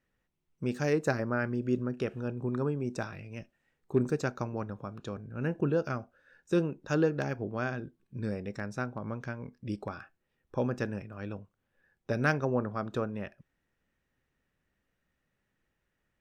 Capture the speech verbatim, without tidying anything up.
มีค่าใช้จ่ายมามีบินมาเก็บเงินคุณก็ไม่มีจ่ายอย่างเงี้ยคุณก็จะกังวลกับความจนเพราะนั้นคุณเลือกเอาซึ่งถ้าเลือกได้ผมว่าเหนื่อยในการสร้างความมั่งคั่งดีกว่าเพราะมันจะเหนื่อยน้อยลงแต่นั่งกังวลกับความจนเนี่ย